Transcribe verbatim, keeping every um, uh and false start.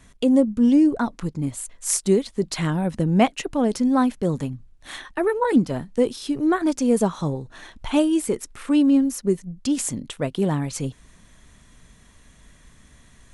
In the blue upwardness stood the tower of the Metropolitan Life Building, a reminder that humanity as a whole pays its premiums with decent regularity.